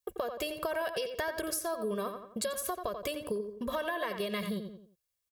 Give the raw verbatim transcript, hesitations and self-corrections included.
ପତିଙ୍କର ଏତାଦୃଶ ଗୁଣ ଯଶପତିଙ୍କୁ ଭଲ ଲାଗେ ନାହିଁ।